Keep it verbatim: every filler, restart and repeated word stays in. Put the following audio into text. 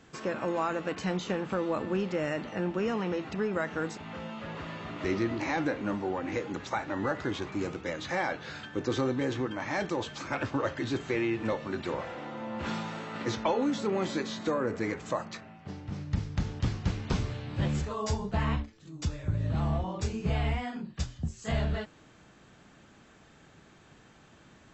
Get a lot of attention for what we did, and we only made three records. They didn't have that number one hit and the platinum records that the other bands had, but those other bands wouldn't have had those platinum records if they didn't open the door. It's always the ones that started that get fucked. Let's go back to where it all began. Seven